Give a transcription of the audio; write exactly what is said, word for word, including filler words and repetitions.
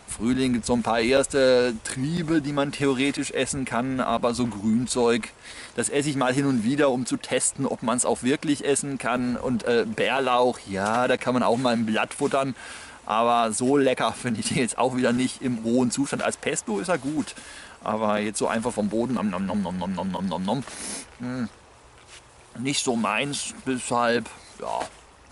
Frühling gibt es so ein paar erste Triebe, die man theoretisch essen kann, aber so Grünzeug, das esse ich mal hin und wieder, um zu testen, ob man es auch wirklich essen kann. Und äh, Bärlauch, ja, da kann man auch mal ein Blatt futtern, aber so lecker finde ich den jetzt auch wieder nicht im rohen Zustand. Als Pesto ist er gut, aber jetzt so einfach vom Boden, nom, nom, nom, nom, nom, nom, nom, nom, hm, nicht so meins, deshalb, ja.